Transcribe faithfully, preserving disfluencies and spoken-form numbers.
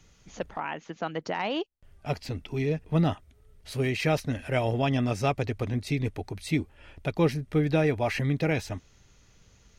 surprises on the day. Акцентує вона. Своєчасне реагування на запити потенційних покупців також відповідає вашим інтересам.